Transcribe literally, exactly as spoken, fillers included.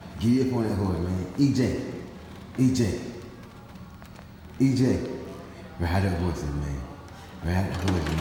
Get up on that horse, man. E J. E J. E J. Ride that horse, man. Ride that horse, man.